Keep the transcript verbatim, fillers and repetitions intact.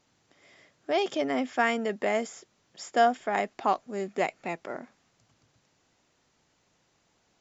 where can I find the best Stir Fry Pork with Black Pepper